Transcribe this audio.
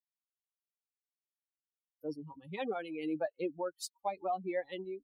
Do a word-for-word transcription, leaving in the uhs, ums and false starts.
Doesn't help my handwriting any, but it works quite well here. And you